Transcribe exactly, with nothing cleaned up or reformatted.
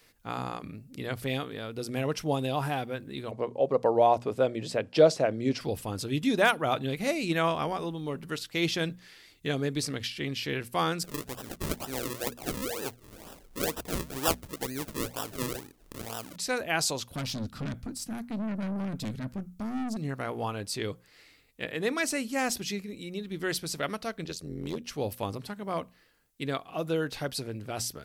Um, you know, family, you know, it doesn't matter which one, they all have it. You can open up a Roth with them. You just have, just have mutual funds. So if you do that route and you're like, hey, you know, I want a little bit more diversification, you know, maybe some exchange traded funds. Just gotta ask those questions. Could I put stock in here if I wanted to? Could I put bonds in here if I wanted to? And they might say yes, but you, you need to be very specific. I'm not talking just mutual funds. I'm talking about, you know, other types of investment.